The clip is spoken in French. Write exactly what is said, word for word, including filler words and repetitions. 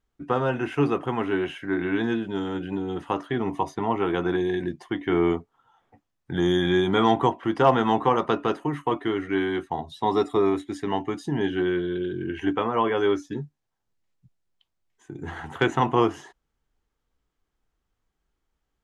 Pas mal de choses. Après, moi, j'ai- je suis le- l'aîné d'une d'une fratrie, donc forcément, j'ai regardé les, les trucs, euh, les, les- même encore plus tard, même encore la Patte Patrouille. Je crois que je l'ai, enfin, sans être spécialement petit, mais j'ai, je l'ai pas mal regardé aussi. C'est très sympa aussi.